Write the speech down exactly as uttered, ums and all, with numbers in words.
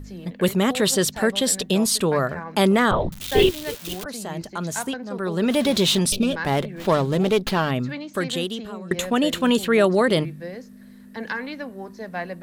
with mattresses purchased in-store. And now, save fifty percent on the Sleep Number limited edition snake bed for a limited time. For J D Power twenty twenty-three award in and only the water available